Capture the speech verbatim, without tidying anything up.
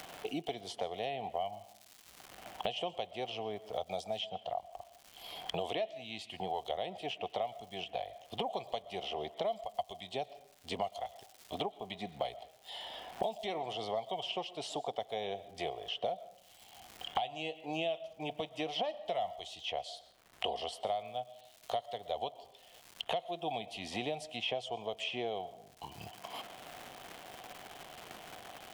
и предоставляем вам. Значит, он поддерживает однозначно Трампа. Но вряд ли есть у него гарантия, что Трамп побеждает. Вдруг он поддерживает Трампа, а победят демократы. Вдруг победит Байден. Он первым же звонком: что ж ты, сука, такая делаешь, да? А не, не, от, не поддержать Трампа сейчас тоже странно. Как тогда? Вот как вы думаете, Зеленский сейчас, он вообще